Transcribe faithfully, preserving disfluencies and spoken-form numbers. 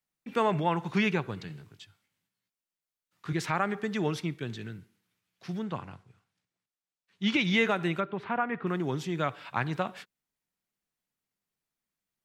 뼈만 모아놓고 그 얘기하고 앉아있는 거죠. 그게 사람의 뼈인지 원숭이 뼈인지는 구분도 안 하고요. 이게 이해가 안 되니까 또 사람의 근원이 원숭이가 아니다?